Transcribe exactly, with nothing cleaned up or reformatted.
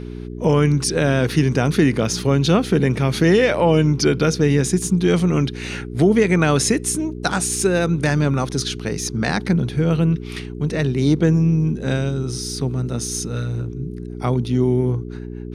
Und äh, vielen Dank für die Gastfreundschaft, für den Kaffee und äh, dass wir hier sitzen dürfen. Und wo wir genau sitzen, das äh, werden wir im Laufe des Gesprächs merken und hören und erleben, äh, so man das äh, Audio